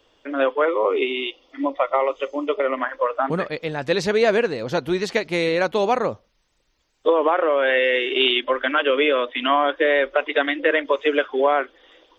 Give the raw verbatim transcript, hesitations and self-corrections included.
de juego y hemos sacado los tres puntos, que es lo más importante. Bueno, en la tele se veía verde, o sea, tú dices que, que era todo barro. Todo barro, eh, y porque no ha llovido, si no es que prácticamente era imposible jugar.